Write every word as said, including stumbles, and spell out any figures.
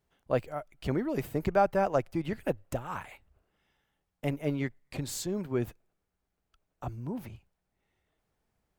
Like, uh, can we really think about that? Like, dude, you're going to die. And and you're consumed with a movie.